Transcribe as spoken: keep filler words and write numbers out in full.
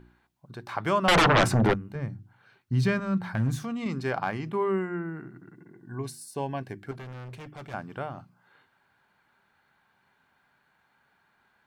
어제 다변화라고 말씀드렸는데 이제는 단순히 이제 아이돌로서만 대표되는 케이팝이 아니라